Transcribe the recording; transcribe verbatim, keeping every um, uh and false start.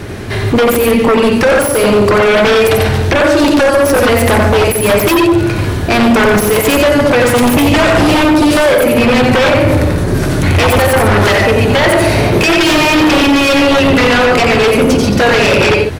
de circulitos en colores rojitos, azules, cafés y así. Entonces, sí, es súper sencillo y aquí lo decidí meter estas como tarjetitas que vienen en el reloj, en el ese chiquito de